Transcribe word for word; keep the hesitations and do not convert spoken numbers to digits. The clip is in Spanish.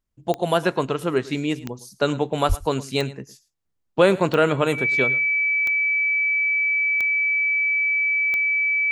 un poco más de control sobre sí mismos, están un poco más conscientes. Pueden controlar mejor la infección.